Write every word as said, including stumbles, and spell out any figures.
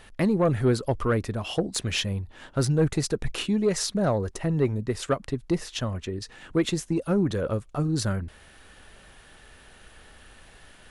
Anyone who has operated a Holtz machine has noticed a peculiar smell attending the disruptive discharges, which is the odour of ozone.